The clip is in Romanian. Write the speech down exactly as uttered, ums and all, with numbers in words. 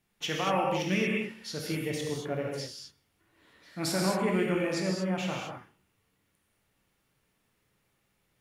ceva obișnuit să fii descurcăreț. Însă în ochii lui Dumnezeu nu e așa.